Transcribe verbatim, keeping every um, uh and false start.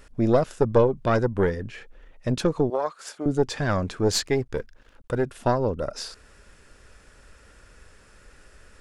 We left the boat by the bridge and took a walk through the town to escape it, but it followed us.